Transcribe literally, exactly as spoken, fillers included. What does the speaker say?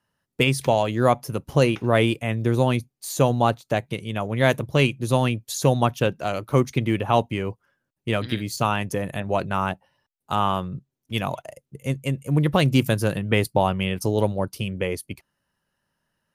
baseball, you're up to the plate, right? And there's only so much that can, you know, when you're at the plate, there's only so much a, a coach can do to help you, you know, mm-hmm. give you signs and, and whatnot. Um, you know, and, and, and when you're playing defense in, in baseball, I mean, it's a little more team based because